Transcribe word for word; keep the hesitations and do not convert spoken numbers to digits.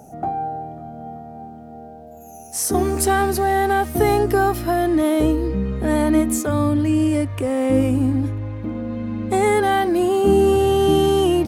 Sometimes when I think of her name, then it's only a game. And I need